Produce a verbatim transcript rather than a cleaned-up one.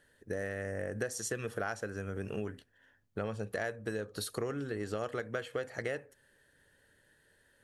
ده ده السم في العسل زي ما بنقول. لو مثلا انت قاعد بت- بتسكرول، يظهر لك بقى شويه حاجات